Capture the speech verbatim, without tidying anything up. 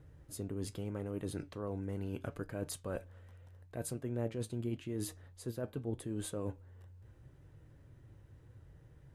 into his game. I know he doesn't throw many uppercuts, but that's something that Justin Gaethje is susceptible to, so